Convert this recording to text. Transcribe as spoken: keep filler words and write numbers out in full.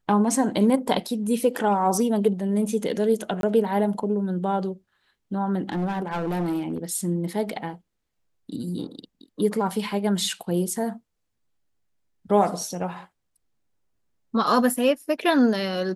او مثلا النت، اكيد دي فكرة عظيمة جدا ان انتي تقدري تقربي العالم كله من بعضه، نوع من انواع العولمة يعني. بس ان فجأة ي- يطلع فيه حاجة مش كويسة، رعب الصراحة. ما اه بس هي الفكرة ان